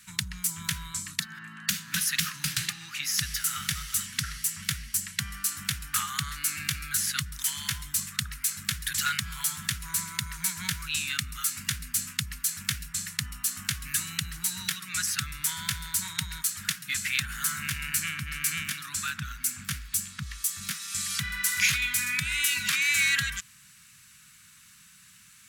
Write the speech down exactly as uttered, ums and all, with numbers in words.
مثل کوهی ستم هم مثل قار تو تنهای من نور مثل ما یه پیرهن رو بدن